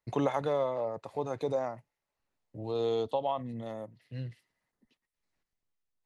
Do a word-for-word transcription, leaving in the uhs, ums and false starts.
كل حاجة تاخدها كده يعني. وطبعًا. إمم.